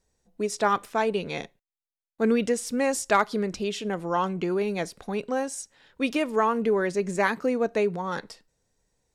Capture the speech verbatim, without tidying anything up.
We stop fighting it. When we dismiss documentation of wrongdoing as pointless, we give wrongdoers exactly what they want.